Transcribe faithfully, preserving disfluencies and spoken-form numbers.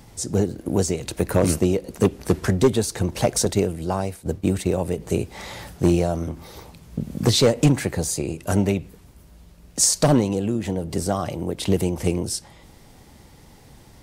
was it, because mm. the, the the prodigious complexity of life, the beauty of it, the the um, the sheer intricacy and the stunning illusion of design which living things